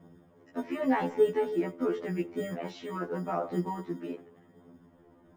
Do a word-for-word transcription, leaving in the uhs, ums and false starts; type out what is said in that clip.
A few nights later he approached the victim as she was about to go to bed.